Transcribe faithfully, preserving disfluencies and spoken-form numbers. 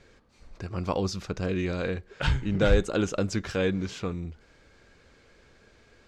Der Mann war Außenverteidiger, ey. Ihn da jetzt alles anzukreiden, ist schon...